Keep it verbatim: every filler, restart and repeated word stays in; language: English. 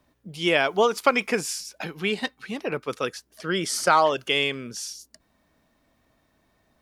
Yeah, well, it's funny because we we ended up with like three solid games